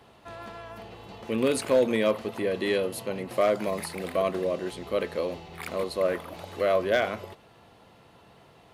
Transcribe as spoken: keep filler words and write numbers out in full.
When Liz called me up with the idea of spending five months in the Boundary Waters in Quetico, I was like, well, yeah.